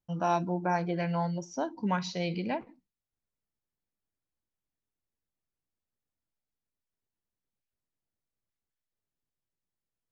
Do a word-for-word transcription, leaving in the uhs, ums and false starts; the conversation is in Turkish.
da bu belgelerin olması kumaşla ilgili.